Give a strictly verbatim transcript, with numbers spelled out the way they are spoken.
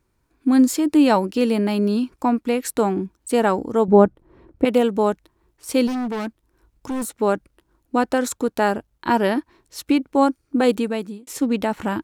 मोनसे दैयाव गेलेनायनि कमप्लेक्स दं जेराव रबट, pedal boat, ceiling boat, cruise ब'ट, water scooter आरो स्पिड ब'ट बायदि बायदि सुबिदाफ्रा